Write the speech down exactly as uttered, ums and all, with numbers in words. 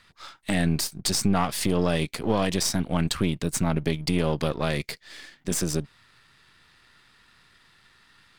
and just not feel like, well, I just sent one tweet. That's not a big deal. But like, this is a